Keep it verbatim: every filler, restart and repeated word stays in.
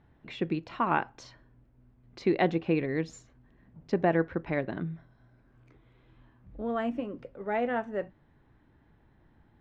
should be taught to educators to better prepare them? Well, I think right off the